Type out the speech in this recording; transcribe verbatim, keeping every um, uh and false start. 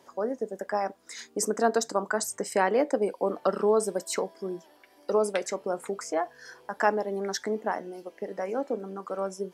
подходит. Это такая, несмотря на то, что вам кажется это фиолетовый, он розово-теплый, розовая теплая фуксия, а камера немножко неправильно его передает, он намного розовее